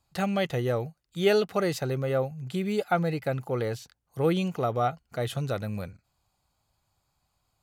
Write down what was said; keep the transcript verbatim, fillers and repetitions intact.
नैजिथाम मायथाइयाव येल फरायसालिमायाव गिबि आमेरिकान कलेज रयिं क्लाबा गायसन जादोंमोन।